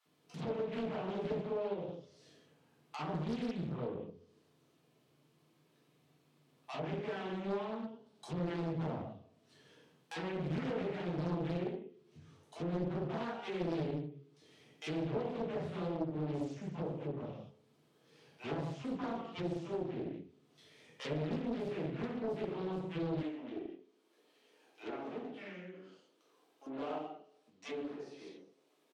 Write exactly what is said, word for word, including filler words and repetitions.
Comment parler encore à vivre avec un moi qu'on n'aime pas, un Dieu avec un grand D qu'on ne peut pas aimer, et d'autres personnes qu'on ne supporte pas. La soupape qui est sautée est l'une de ces deux conséquences qui ont découlé. La rupture ou la dépression.